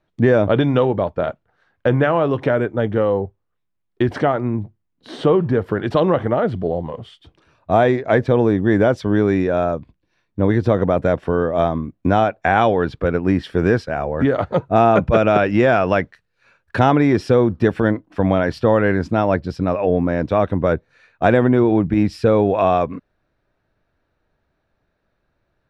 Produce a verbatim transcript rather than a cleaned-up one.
Yeah. I didn't know about that. And now I look at it and I go, it's gotten so different. It's unrecognizable almost. I, I totally agree. That's really, uh, you know, we could talk about that for um, not hours, but at least for this hour. Yeah. uh, but uh, yeah, like comedy is so different from when I started. It's not like just another old man talking, but I never knew it would be so, um,